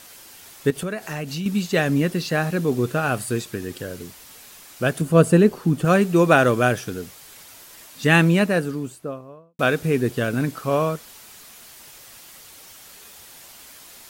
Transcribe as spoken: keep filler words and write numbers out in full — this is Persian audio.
به طور عجیبی جمعیت شهر بوگوتا افزایش پیدا کرده بود و تو فاصله کوتاهی دو برابر شده بود. جمعیت از روستاها برای پیدا کردن کار